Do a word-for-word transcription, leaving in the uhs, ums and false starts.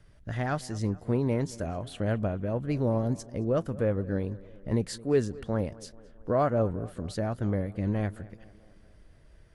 The house is in Queen Anne style, surrounded by velvety lawns, a wealth of evergreen and exquisite plants brought over from South America and Africa.